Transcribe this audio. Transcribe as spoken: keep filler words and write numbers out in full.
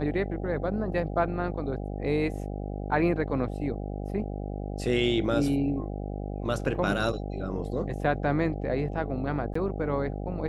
mayoría de películas de Batman ya es Batman cuando es alguien reconocido, ¿sí? Sí, más, y, más preparado, ¿cómo? digamos, ¿no? Exactamente, ahí está como muy amateur, pero es como